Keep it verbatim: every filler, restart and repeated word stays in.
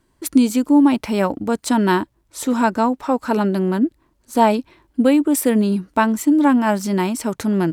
स्निजिगु मायथाइयाव बच्चनआ सुहागआव फाव खालामदोंमोन, जाय बै बोसोरनि बांसिन रां आर्जिनाय सावथुनमोन।